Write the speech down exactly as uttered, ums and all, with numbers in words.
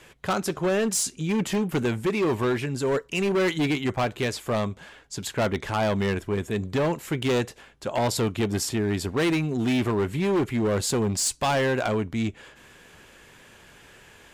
Consequence, YouTube for the video versions, or anywhere you get your podcast from. Subscribe to Kyle Meredith with, and don't forget to also give the series a rating, leave a review if you are so inspired. I would be